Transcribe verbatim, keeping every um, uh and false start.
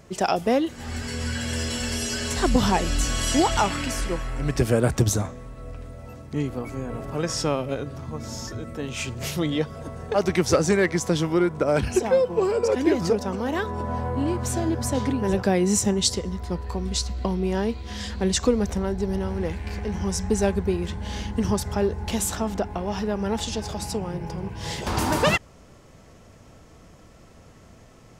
Ta' qabel? Ta' buħajt, waqqaw kisru. Immitti vera tibza. Iva, vera, bħalissa nħoss tension xwija. Għadu kif saqsini jek jista xubur id-dar. Kan jgħidġu ta' mara? Libsa, libsa green. Mela guys, issa nixtieq nitlobkom biex tibqgħu miegħi għaliex kull meta ngħaddi minn hawnhekk inħoss biża' kbir. Inħoss bħal kesħa f'daqqa waħda ma nafx x'qed tħossuha intom.